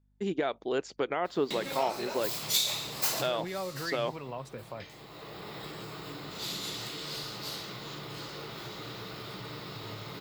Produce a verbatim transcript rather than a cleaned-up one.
he got blitzed, but Naruto's like calm. He's like, oh. We all agree so. he would have lost that fight.